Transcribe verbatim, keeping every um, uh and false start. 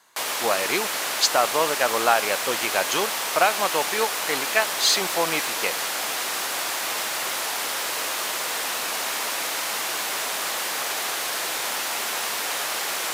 του αερίου στα δώδεκα δολάρια το γιγατζούρ, πράγμα το οποίο τελικά συμφωνήθηκε.